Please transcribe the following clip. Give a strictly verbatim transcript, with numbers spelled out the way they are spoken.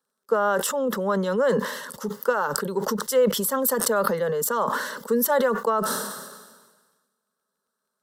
국가 총동원령은 국가 그리고 국제 비상사태와 관련해서 군사력과